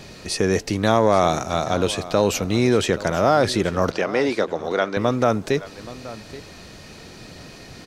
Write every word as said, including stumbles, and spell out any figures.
se destinaba a, a los Estados Unidos y a Canadá, es decir, a Norteamérica como gran demandante,